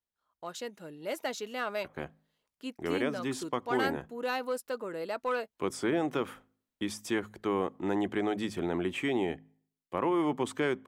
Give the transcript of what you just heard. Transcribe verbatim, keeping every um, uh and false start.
अशें धल्लेंच नाशिल्लें हावें. कितली नकसूदपणान पुराय वस्त घडयल्या पळय. Пациентов из тех, кто на непринудительном лечении, порой выпускают